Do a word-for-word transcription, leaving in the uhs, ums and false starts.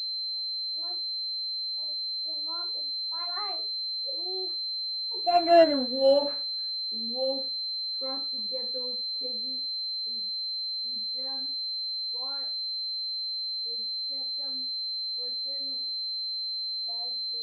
Then there's a wolf. The wolf tries to get those piggies and eat them, but they get them for dinner. That's